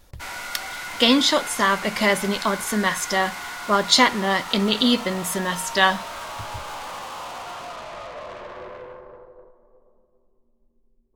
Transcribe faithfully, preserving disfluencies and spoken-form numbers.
Gainshot-Sav occurs in the odd semester, while Chetna in the even semester.